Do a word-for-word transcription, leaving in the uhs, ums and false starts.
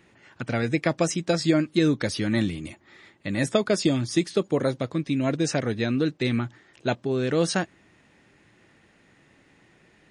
a través de capacitación y educación en línea. En esta ocasión, Sixto Porras va a continuar desarrollando el tema La poderosa